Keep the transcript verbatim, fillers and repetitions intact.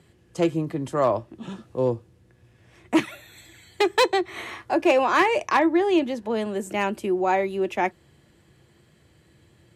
taking control. Oh. Okay, well, I, I really am just boiling this down to why are you attracted